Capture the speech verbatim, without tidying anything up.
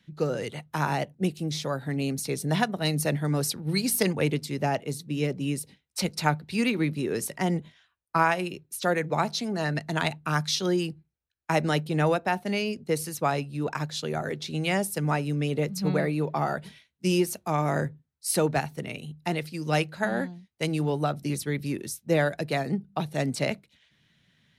good at making sure her name stays in the headlines. And her most recent way to do that is via these TikTok beauty reviews. And I started watching them and I actually, I'm like, you know what, Bethany, this is why you actually are a genius and why you made it to mm-hmm. where you are. These are so Bethany. And if you like her, mm. then you will love these reviews. They're, again, authentic.